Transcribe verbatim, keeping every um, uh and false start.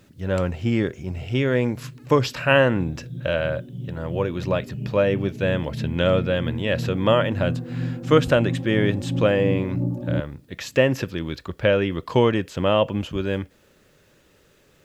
you know, and hear in hearing firsthand, uh, you know, what it was like to play with them or to know them. And yeah, so Martin had firsthand experience playing um, extensively with Grappelli, recorded some albums with him.